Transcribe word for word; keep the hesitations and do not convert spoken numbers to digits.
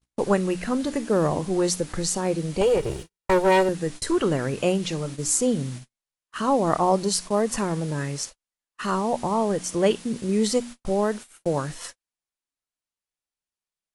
But when we come to the girl who is the presiding deity, or rather the tutelary angel of the scene, how are all discords harmonized? How all its latent music poured forth?